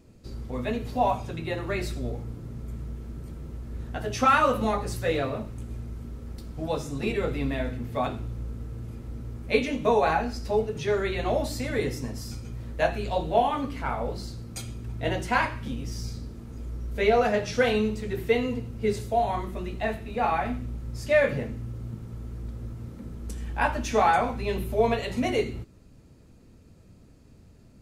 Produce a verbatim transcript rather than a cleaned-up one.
or of any plot to begin a race war. At the trial of Marcus Faella, who was the leader of the American Front, Agent Boaz told the jury in all seriousness that the alarm cows and attack geese Faella had trained to defend his farm from the F B I scared him. At the trial, the informant admitted